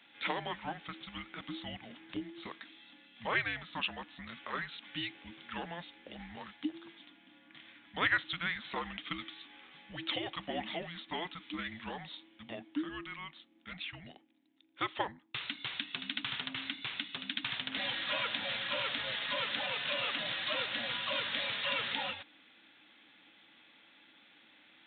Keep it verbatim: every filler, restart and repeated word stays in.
Tama Drum Festival episode of Boomsack. My name is Sasha Madsen and I speak with drummers on my podcast. My guest today is Simon Phillips. We talk about how he started playing drums, about paradiddles and humor. Have fun!